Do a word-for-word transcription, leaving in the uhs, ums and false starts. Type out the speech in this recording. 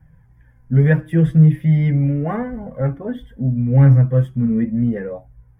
L'ouverture signifie moins un poste ou moins un poste mono et demi alors?